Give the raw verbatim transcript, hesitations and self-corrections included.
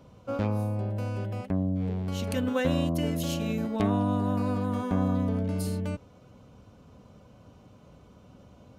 She can wait if she wants.